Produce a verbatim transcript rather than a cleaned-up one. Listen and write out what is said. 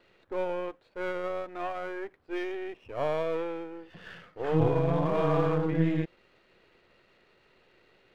Gott verneigt sich all vor mir.